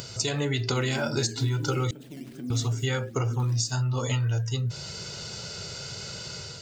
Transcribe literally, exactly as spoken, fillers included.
Sebastián y Vitoria estudió teología y filosofía, profundizando en latín.